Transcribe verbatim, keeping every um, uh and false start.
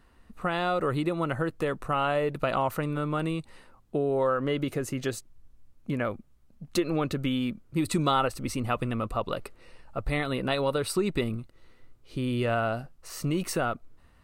proud, or he didn't want to hurt their pride by offering them money, or maybe because he just, you know, didn't want to be, he was too modest to be seen helping them in public. Apparently at night while they're sleeping, he uh, sneaks up